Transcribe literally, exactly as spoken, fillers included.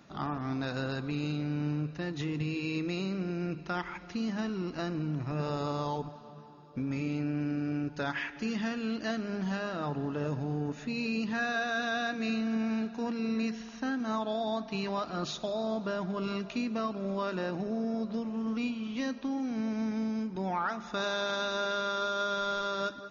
أعناب تجري من تحتها الأنهار من تحتها الأنهار له فيها من كل الثمرات وأصابه الكبر وله ذرية ضعفاء